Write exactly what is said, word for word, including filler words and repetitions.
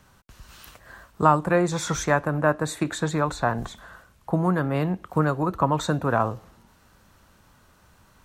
L'altre és associat amb dates fixes i els sants, comunament conegut com el santoral.